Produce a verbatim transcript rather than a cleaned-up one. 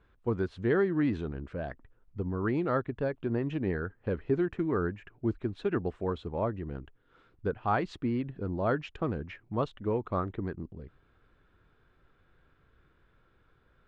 For this very reason, in fact, the marine architect and engineer have hitherto urged, with considerable force of argument, that high speed and large tonnage must go concomitantly.